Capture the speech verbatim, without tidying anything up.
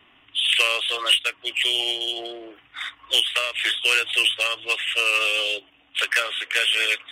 са, са неща, които остават в историята, остават в, така да се каже,